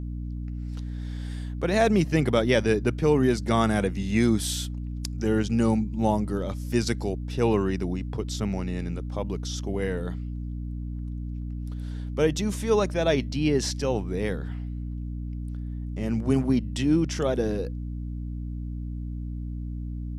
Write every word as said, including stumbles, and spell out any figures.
But it had me think about, yeah, the, the pillory has gone out of use. There is no longer a physical pillory that we put someone in in the public square. But I do feel like that idea is still there. And when we do try to